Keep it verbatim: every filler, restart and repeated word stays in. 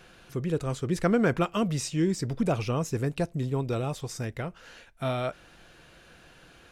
Phobie la transphobie, c'est quand même un plan ambitieux, c'est beaucoup d'argent, c'est vingt-quatre millions de dollars sur cinq ans. Euh,